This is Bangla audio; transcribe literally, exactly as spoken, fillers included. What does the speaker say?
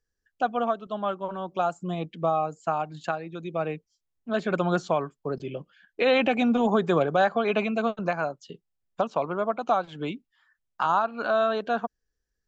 তারপরে হয়তো তোমার কোনো ক্লাসমেট বা স্যার স্যারই যদি পারে আহ, সেটা তোমাকে সলভ করে দিল। এ- এটা কিন্তু হইতে পারে, বা এখন এটা কিন্তু এখন দেখা যাচ্ছে। কারণ সলভের ব্যাপারটা তো আসবেই। আর আহ, এটা